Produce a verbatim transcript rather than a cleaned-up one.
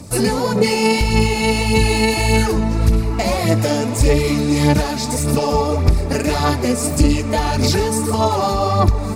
Любил этот день Рождество, радости, торжество.